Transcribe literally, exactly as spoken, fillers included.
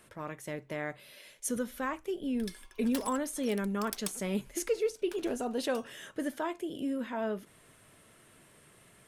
products out there. So the fact that you've, and you honestly, and I'm not just saying this because you're speaking to us on the show, but the fact that you have